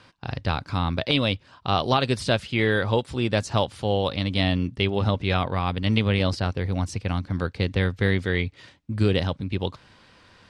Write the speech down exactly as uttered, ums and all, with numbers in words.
com. But anyway, uh, a lot of good stuff here. Hopefully that's helpful. And again, they will help you out, Rob, and anybody else out there who wants to get on ConvertKit. They're very, very good at helping people.